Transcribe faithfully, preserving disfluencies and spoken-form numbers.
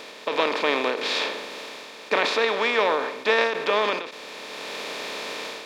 of unclean lips. Can I say we are dead, dumb, and